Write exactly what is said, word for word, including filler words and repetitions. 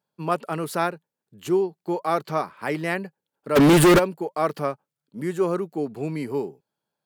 मतअनुसार 'जो' को अर्थ हाइल्यान्ड र 'मिजोरम' को अर्थ मिजोहरूको भूमि हो।